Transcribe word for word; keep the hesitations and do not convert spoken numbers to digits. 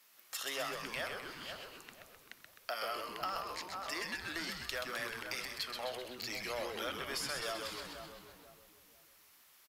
triangel är alltid lika med etthundraåttio grader, det vill säga